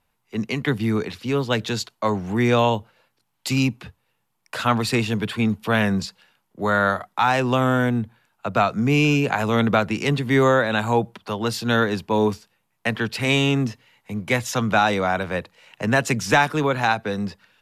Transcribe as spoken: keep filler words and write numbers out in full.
an interview. It feels like just a real deep conversation between friends where I learn about me, I learn about the interviewer, and I hope the listener is both entertained and gets some value out of it. And that's exactly what happened